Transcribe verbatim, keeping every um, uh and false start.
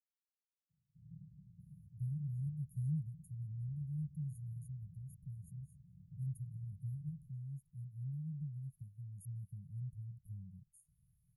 Eventually, he got closed and anyone believed that he was making unpaid convicts.